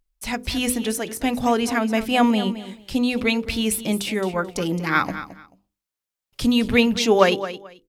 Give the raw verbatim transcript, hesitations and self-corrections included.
to have peace and just like spend quality time with my family. Can you bring peace into your workday now? Can you bring joy